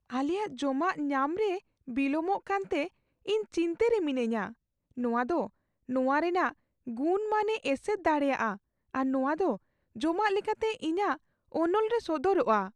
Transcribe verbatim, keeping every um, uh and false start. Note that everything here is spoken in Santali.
ᱟᱞᱮᱭᱟᱜ ᱡᱚᱢᱟᱜ ᱧᱟᱢ ᱨᱮ ᱵᱤᱞᱚᱢᱚᱜ ᱠᱟᱱᱛᱮ ᱤᱧ ᱪᱤᱱᱛᱟᱹ ᱨᱮ ᱢᱤᱱᱟᱹᱧᱟ ᱾ ᱱᱚᱶᱟ ᱫᱚ ᱱᱚᱶᱟ ᱨᱮᱱᱟᱜ ᱜᱩᱱᱼᱢᱟᱱᱮ ᱮᱥᱮᱨ ᱫᱟᱲᱮᱭᱟᱜᱼᱟ ᱟᱨ ᱱᱚᱶᱟ ᱫᱚ ᱡᱚᱢᱟᱜ ᱞᱮᱠᱟᱛᱮ ᱤᱧᱟᱹᱜ ᱚᱱᱚᱞ ᱨᱮ ᱥᱚᱫᱚᱨᱚᱜᱼᱟ ᱾